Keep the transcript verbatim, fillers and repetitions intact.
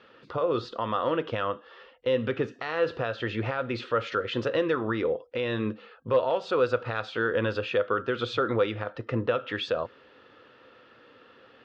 post on my own account. And because as pastors, you have these frustrations and they're real. And but also as a pastor and as a shepherd, there's a certain way you have to conduct yourself.